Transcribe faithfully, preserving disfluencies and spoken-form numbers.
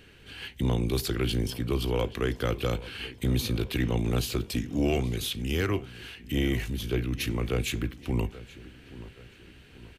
Imamo dosta građevinskih dozvola, projekata i mislim da trebamo nastaviti u ovome smjeru i mislim da idućima da će biti puno